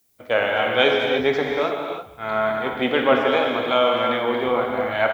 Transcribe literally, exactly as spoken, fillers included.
क्या है गाइस ये देख सकते हो, अ, एक प्रीपेड पार्सल है, मतलब मैंने वो जो ऐप